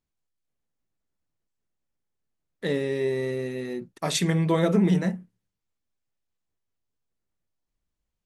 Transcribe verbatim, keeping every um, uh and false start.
Ee, Aşk-ı Memnu'da oynadın mı yine?